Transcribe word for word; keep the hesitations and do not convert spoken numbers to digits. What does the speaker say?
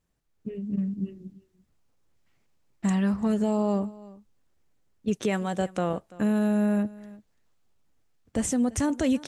うんうんうん。なるほど。雪山だと。うーん。私もちゃんと雪